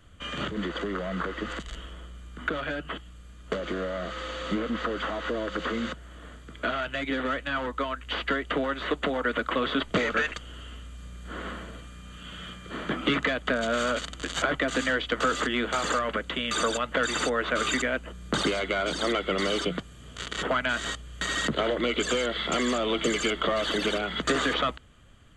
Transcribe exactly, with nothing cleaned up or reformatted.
Windy three one, Victor. Go ahead. Roger, uh, you heading towards Hopper, Alpha Team? Uh, negative. Right now we're going straight towards the border, the closest border. You've got the, I've got the nearest divert for you, Hopper Albertine for one thirty-four. Is that what you got? Yeah, I got it. I'm not going to make it. Why not? I won't make it there. I'm uh, looking to get across and get out. Is there something?